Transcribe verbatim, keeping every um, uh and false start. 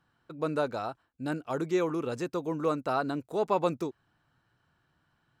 ಬಂದಾಗ ನನ್ ಅಡುಗೆಯವ್ಳು ರಜೆ ತಗೊಂಡ್ಳು ಅಂತ ನಂಗ್ ಕೋಪ ಬಂತು.